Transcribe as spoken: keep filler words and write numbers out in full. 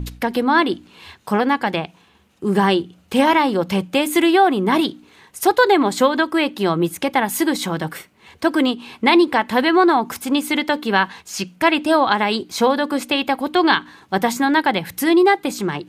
きっかけもあり、コロナ禍でうがい、手洗いを徹底するようになり、外でも消毒液を見つけたらすぐ消毒。特に何か食べ物を口にするときはしっかり手を洗い消毒していたことが私の中で普通になってしまい、